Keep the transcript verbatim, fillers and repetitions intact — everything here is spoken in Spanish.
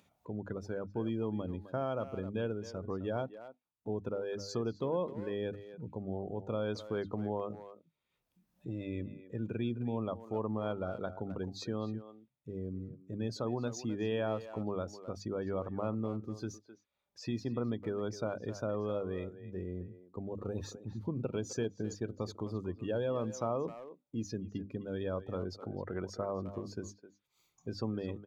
como que las había podido manejar, aprender, desarrollar otra vez, sobre todo leer, como otra vez fue como eh, el ritmo, la forma, la, la comprensión, eh, en eso algunas ideas, como las, las iba yo armando, entonces sí, siempre me quedó esa, esa duda de, de como res, un reset en ciertas cosas, de que ya había avanzado y sentí que me había otra vez como regresado, entonces eso me,